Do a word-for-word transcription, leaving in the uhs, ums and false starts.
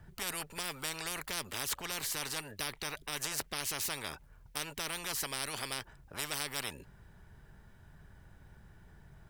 रूपमा बेंगलोरका vascular surgeon doctor Aziz पासासँग अन्तरङ्ग समारोहमा विवाह गरिन्।